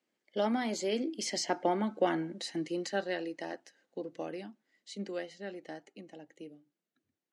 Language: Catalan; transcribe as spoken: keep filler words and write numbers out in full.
L'home és ell i se sap home quan, sentint-se realitat corpòria, s'intueix realitat intel·lectiva.